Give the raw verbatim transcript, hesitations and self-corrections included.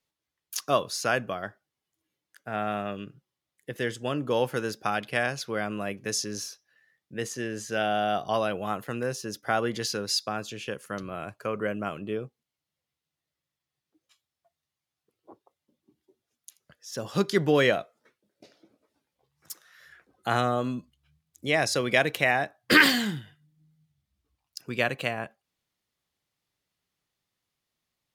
Oh, sidebar. Um, if there's one goal for this podcast where I'm like, this is this is uh, all I want from this, is probably just a sponsorship from uh, Code Red Mountain Dew. So hook your boy up. Um, yeah. So we got a cat. we got a cat.